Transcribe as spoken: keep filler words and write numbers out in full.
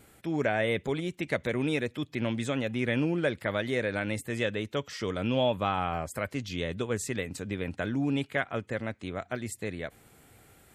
Cultura e politica, per unire tutti non bisogna dire nulla, il Cavaliere e l'anestesia dei talk show, la nuova strategia è dove il silenzio diventa l'unica alternativa all'isteria.